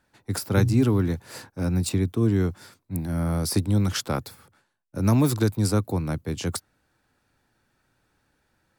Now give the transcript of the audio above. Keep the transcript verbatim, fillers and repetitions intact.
экстрадировали э, на территорию э, Соединенных Штатов. На мой взгляд, незаконно, опять же.